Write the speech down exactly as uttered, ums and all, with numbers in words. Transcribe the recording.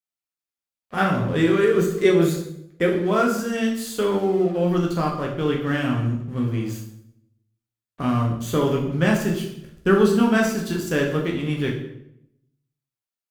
I don't know. It, it was it was it wasn't so over the top like Billy Graham movies. Um, so the message, there was no message that said, "Look, at you need to